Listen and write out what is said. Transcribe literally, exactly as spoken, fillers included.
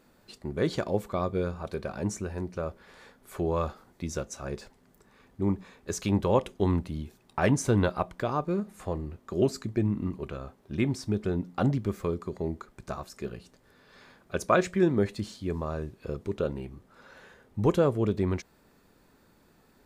Welche Aufgabe hatte der Einzelhändler vor dieser Zeit? Nun, es ging dort um die einzelne Abgabe von Großgebinden oder Lebensmitteln an die Bevölkerung bedarfsgerecht. Als Beispiel möchte ich hier mal äh, Butter nehmen. Butter wurde dementsprechend